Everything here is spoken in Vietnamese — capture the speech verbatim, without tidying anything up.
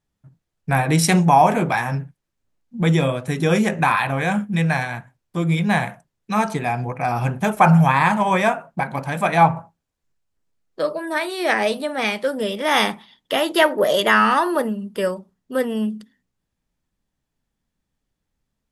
là đi xem bói rồi bạn. Bây giờ thế giới hiện đại rồi á, nên là tôi nghĩ là nó chỉ là một ờ, hình thức văn hóa thôi á, bạn có thấy vậy không? Tôi cũng thấy như vậy, nhưng mà tôi nghĩ là cái giao quẹ đó mình kiểu mình